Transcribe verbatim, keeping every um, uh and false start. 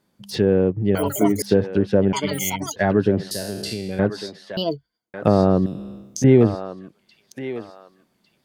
to, you know, three seventy, averaging seventeen minutes. Um, he was he was